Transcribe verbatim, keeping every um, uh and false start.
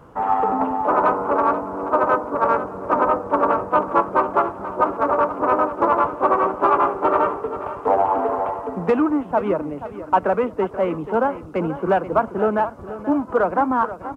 De lunes a viernes, a través de esta emisora peninsular de Barcelona, un programa